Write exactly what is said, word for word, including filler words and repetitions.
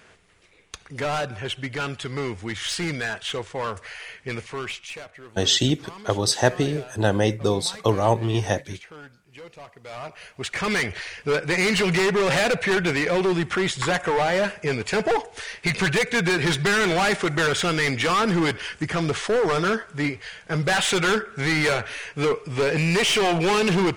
My sheep, I was happy, and I made those around me happy. Joe talked about was coming. The, the angel Gabriel had appeared to the elderly priest Zechariah in the temple. He predicted that his barren wife would bear a son named John, who would become the forerunner, the ambassador, the uh, the, the initial one who would